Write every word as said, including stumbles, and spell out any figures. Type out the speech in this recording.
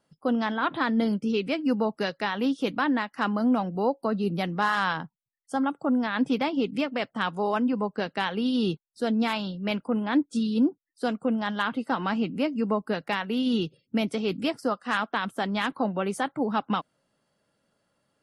คนงานลาวท่านหนึ่งที่เฮ็ดเวียกอยู่บ่เกือกาลีเขตบ้านนาคำเมืองหนองโบกก็ยืนยันว่าสำหรับคนงานที่ได้เฮ็ดเวียกแบบถาวรอยู่บ่เกือกาลีส่วนใหญ่แม่นคนงานจีนส่วนคนงานลาวที่เข้ามาเฮ็ดเวียกอยู่บ่เกือกาลีแม่นจะเฮ็ดเวียกชั่วคราวตามสัญญาของบริษัทผู้รับเหมา